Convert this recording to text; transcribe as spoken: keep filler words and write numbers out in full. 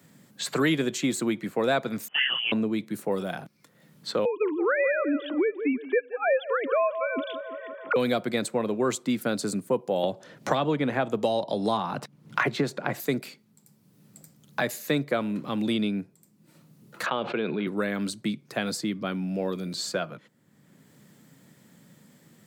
It's three to the Chiefs the week before that, but then on the week before that. So going up against one of the worst defenses in football, probably going to have the ball a lot. I just, I think, I think I'm, I'm leaning confidently Rams beat Tennessee by more than seven.